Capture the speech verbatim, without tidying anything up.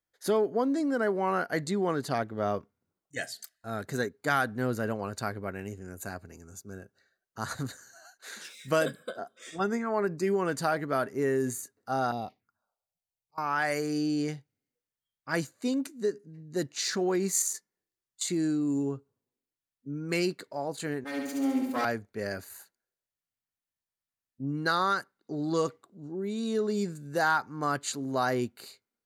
So one thing that I want to, I do want to talk about. Yes. Because uh, I, God knows I don't want to talk about anything that's happening in this minute. Um, but uh, one thing I want to do want to talk about is uh, I, I think that the choice to make alternate nineteen ninety-five Biff not look really that much like